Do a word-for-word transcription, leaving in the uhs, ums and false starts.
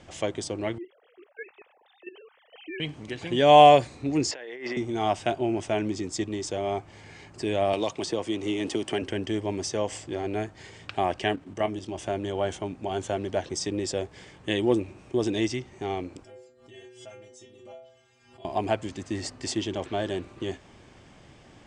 focus on rugby. I'm guessing? Yeah, I wouldn't say easy. You know, all my family's in Sydney, so uh, to uh, lock myself in here until twenty twenty-two by myself, yeah, I know. Uh, Camp Brumby's my family away from my own family back in Sydney, so yeah, it wasn't it wasn't easy. Um, yeah, family in Sydney, but I'm happy with the decision I've made, and yeah.